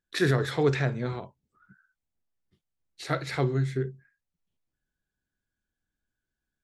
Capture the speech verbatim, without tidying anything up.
至少超过泰坦尼克号，差差不多是